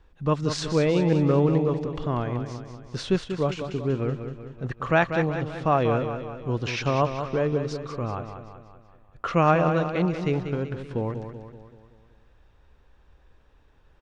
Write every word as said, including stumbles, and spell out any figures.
Above the swaying and moaning of the pines, the swift rush of the river, and the crackling of the fire rose a sharp, querulous cry. A cry unlike anything heard before.